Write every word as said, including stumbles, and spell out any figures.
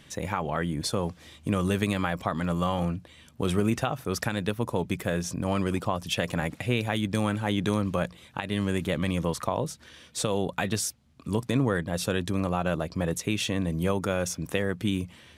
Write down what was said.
say, how are you? So, you know, living in my apartment alone was really tough. It was kind of difficult because no one really called to check. And I, hey, how you doing? How you doing? But I didn't really get many of those calls. So I just looked inward. I started doing a lot of like meditation and yoga, some therapy,